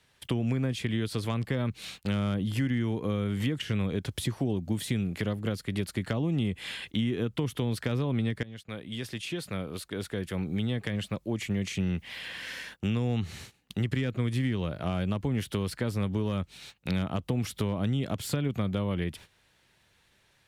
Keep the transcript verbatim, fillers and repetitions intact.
что мы начали ее со звонка э, Юрию э, Векшину, это психолог ГУФСИН Кировоградской детской колонии, и э, то, что он сказал, меня, конечно, если честно сказать вам, меня, конечно, очень-очень, ну... неприятно удивило. А напомню, что сказано было о том, что они абсолютно отдавали эти